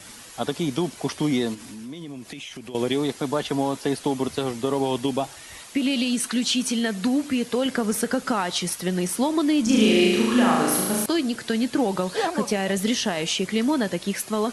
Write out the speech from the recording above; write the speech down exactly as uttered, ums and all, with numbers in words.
А такий дуб коштує мінімум тисячу доларів, як ми бачимо, цей стовбур цього здорового дуба. Пилили исключительно дуб и только высококачественные. Сломанные деревья и трухлявый сухостой никто не трогал, хотя и разрешающее клеймо на таких стволах